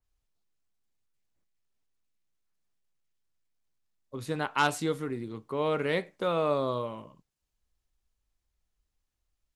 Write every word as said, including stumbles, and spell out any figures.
Opción A, ácido fluorhídrico. Correcto.